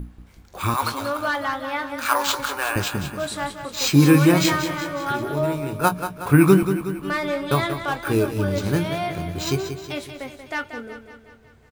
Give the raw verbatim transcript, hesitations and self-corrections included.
과학은 가로수 그날에서 시를 위한 시, 그리고 오늘의 유행가 굵은 그의 의미는 이것이